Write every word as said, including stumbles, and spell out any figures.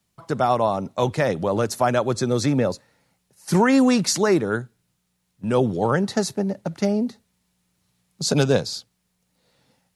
talked about on, okay, well, let's find out what's in those emails. Three weeks later, no warrant has been obtained? Listen to this.